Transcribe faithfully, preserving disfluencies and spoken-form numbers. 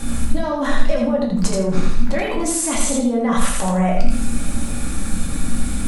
No, it wouldn't do. There ain't necessity enough for it.